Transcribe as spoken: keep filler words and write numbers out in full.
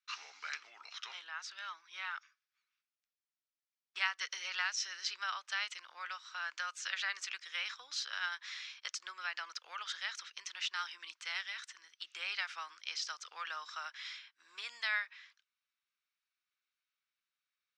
Gewoon bij een oorlog, toch? Helaas wel, ja. Ja, de, helaas uh, zien we altijd in oorlog uh, dat er zijn natuurlijk regels. Uh, het noemen wij dan het oorlogsrecht of internationaal humanitair recht. En het idee daarvan is dat oorlogen minder